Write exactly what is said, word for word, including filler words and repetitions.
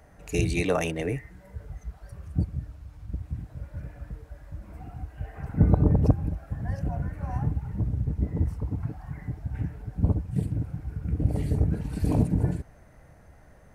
కేజీలో అయినవి.